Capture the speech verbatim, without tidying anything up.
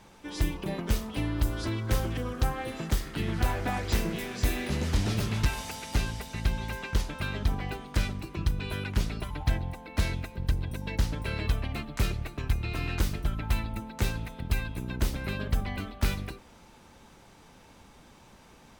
Music and the music of your life. Give life back to music.